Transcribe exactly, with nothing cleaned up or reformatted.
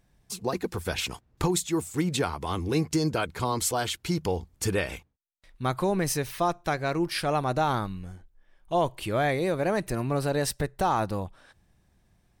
like a professional. Post your free job on linkedin dot com slash people today. Ma come si è fatta caruccia la madame? Occhio, eh, io veramente non me lo sarei aspettato.